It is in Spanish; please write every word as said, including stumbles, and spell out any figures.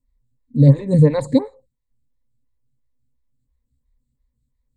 ¿Las líneas de Nazca?